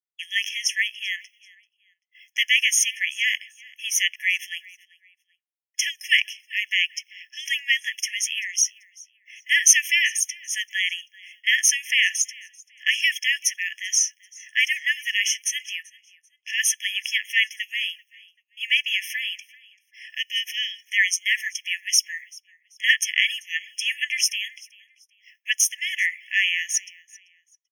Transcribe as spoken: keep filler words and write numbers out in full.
Like his right hand. The biggest secret yet, he said gravely. Tell quick, I begged, holding my lip to his ears. Not so fast, said Laddie. Not so fast. I have doubts about this. I don't know that I should send you. Possibly you can't find the way. You may be afraid. Above all, there is never to be a whisper. Not to anyone, do you understand? What's the matter? I asked.